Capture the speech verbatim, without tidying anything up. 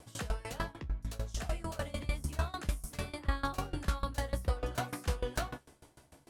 Show you what it is you're missing out. No, better solo, solo.